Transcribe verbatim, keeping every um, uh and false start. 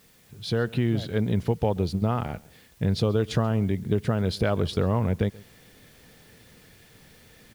Syracuse right. in, in football does not, and so they're trying to they're trying to establish their own. I think